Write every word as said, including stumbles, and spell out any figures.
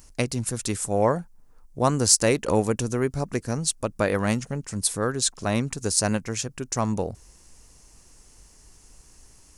eighteen fifty-four, won the state over to the Republicans, but by arrangement transferred his claim to the senatorship to Trumbull.